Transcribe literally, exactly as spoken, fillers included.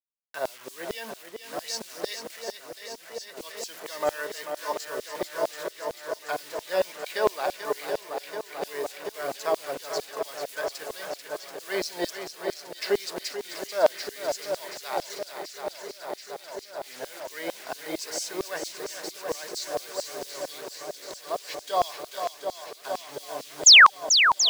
uh, Viridian, nice and thick, lots of gum arabic, lots of gum arabic, and then kill that with Roundup. That does it quite effectively. The reason is the reason trees, particularly fir trees, are not that, you know, green, and these are silhouetted against the bright side, so they'll be much darker, dark, and more